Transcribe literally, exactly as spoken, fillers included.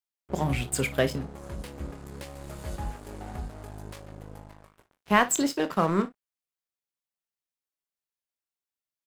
Branche zu sprechen. Herzlich willkommen